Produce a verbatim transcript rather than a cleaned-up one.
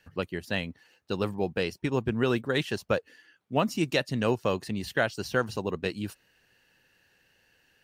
like you're saying, deliverable based. People have been really gracious, but once you get to know folks and you scratch the surface a little bit, you